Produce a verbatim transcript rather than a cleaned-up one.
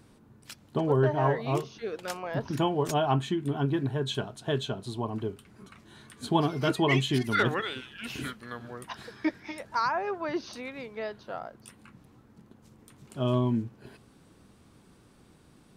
Don't what worry. What the hell I'll, are you I'll, shooting them with? Don't worry. I, I'm shooting. I'm getting headshots. Headshots is what I'm doing. That's what, I, that's what I'm shooting them with. What are you shooting them with? I was shooting headshots. Um...